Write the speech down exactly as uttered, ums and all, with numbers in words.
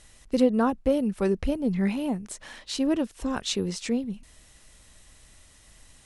If it had not been for the pin in her hands, she would have thought she was dreaming.